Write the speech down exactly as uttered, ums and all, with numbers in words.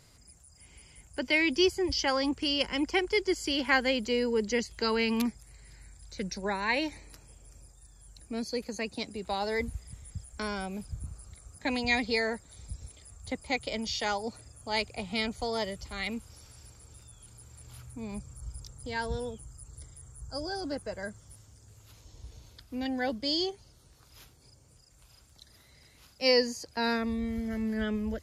But they're a decent shelling pea. I'm tempted to see how they do with just going to dry, mostly because I can't be bothered um, coming out here to pick and shell like a handful at a time. Hmm. Yeah, a little, a little bit bitter. Monroe B is, um, um, what